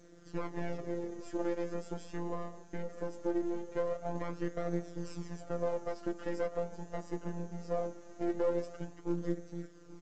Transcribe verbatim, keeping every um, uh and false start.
Siamo sur les réseaux sociaux, une fausse polémique engagée par les soucis justement parce que très attentif à ces que nous disons et dans l'esprit productif.